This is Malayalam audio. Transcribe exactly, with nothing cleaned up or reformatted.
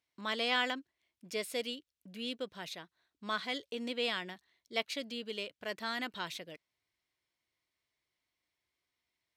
മലയാളം, ജെസെരി (ദ്വീപ് ഭാഷ), മഹൽ എന്നിവയാണ് ലക്ഷദ്വീപിലെ പ്രധാന ഭാഷകൾ.